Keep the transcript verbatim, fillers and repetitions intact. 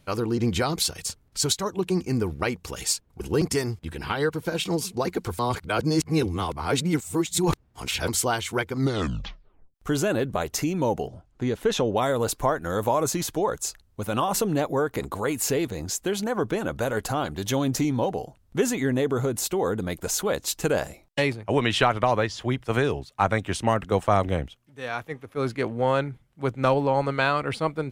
other leading job sites. So start looking in the right place. With LinkedIn, you can hire professionals like a professional. slash recommend. Presented by T-Mobile, the official wireless partner of Odyssey Sports. With an awesome network and great savings, there's never been a better time to join T-Mobile. Visit your neighborhood store to make the switch today. Amazing. I wouldn't be shocked at all. They sweep the Phils. I think you're smart to go five games. Yeah, I think the Phillies get one with Nola on the mound or something.